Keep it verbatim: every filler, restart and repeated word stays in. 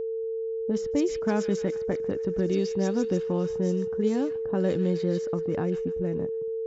The spacecraft is expected to produce never-before-seen, clear, colored images of the icy planet.